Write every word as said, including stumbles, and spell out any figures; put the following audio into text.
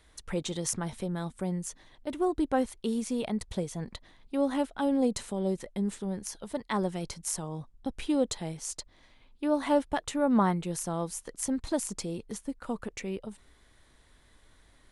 prejudice, my female friends. It will be both easy and pleasant. You will have only to follow the influence of an elevated soul, a pure taste. You will have but to remind yourselves that simplicity is the coquetry of